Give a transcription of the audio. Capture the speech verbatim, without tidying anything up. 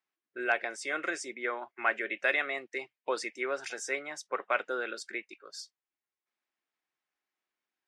La canción recibió, mayoritariamente, positivas reseñas por parte de los críticos.